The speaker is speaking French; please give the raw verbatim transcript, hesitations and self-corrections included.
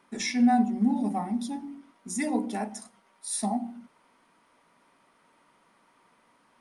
Chemin du Mourvenc, zéro quatre, cent